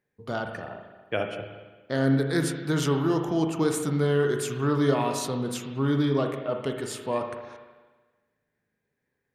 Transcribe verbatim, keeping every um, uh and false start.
bad guy. Gotcha. And it's there's a real cool twist in there. It's really awesome. It's really like epic as fuck.